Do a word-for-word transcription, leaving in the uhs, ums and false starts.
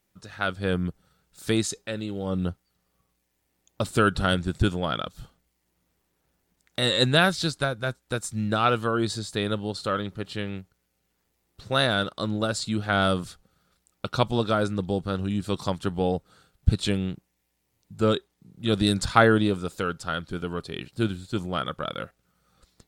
to have him face anyone a third time through, through the lineup. And, and that's just that that that's not a very sustainable starting pitching plan unless you have a couple of guys in the bullpen who you feel comfortable pitching the you know the entirety of the third time through the rotation through the, through the lineup rather.